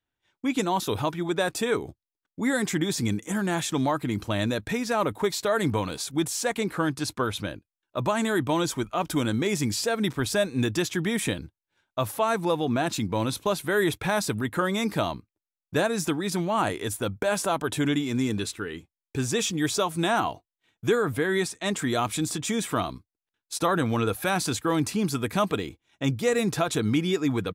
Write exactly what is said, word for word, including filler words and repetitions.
We can also help you with that too. We are introducing an international marketing plan that pays out a quick starting bonus with second current disbursement, a binary bonus with up to an amazing seventy percent in the distribution, a five-level matching bonus plus various passive recurring income. That is the reason why it's the best opportunity in the industry. Position yourself now. There are various entry options to choose from. Start in one of the fastest growing teams of the company and get in touch immediately with the